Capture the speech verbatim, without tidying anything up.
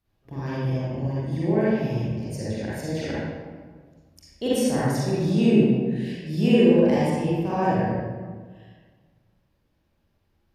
by them on your hand, et cetera, et cetera. It starts with you, you as a father.